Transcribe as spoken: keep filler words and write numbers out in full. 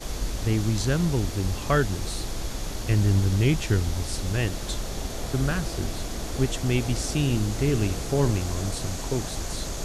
They resembled in hardness and in the nature of the cement the masses which may be seen daily forming on some coasts.